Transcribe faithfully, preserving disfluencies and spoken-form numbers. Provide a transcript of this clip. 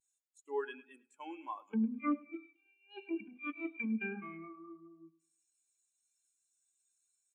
stored in, in tone modules.